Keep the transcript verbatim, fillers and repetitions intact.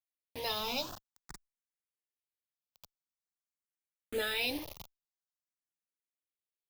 nine, nine,